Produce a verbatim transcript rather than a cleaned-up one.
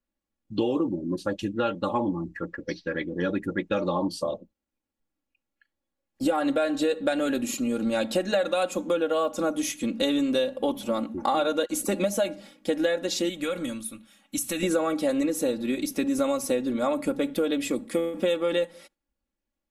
Doğru mu? Mesela kediler daha mı nankör köpeklere göre ya da köpekler daha mı sadık? Yani bence ben öyle düşünüyorum ya. Kediler daha çok böyle rahatına düşkün, evinde oturan, Hı hı. arada iste mesela kedilerde şeyi görmüyor musun? İstediği zaman kendini sevdiriyor, istediği zaman sevdirmiyor ama köpekte öyle bir şey yok. Köpeğe böyle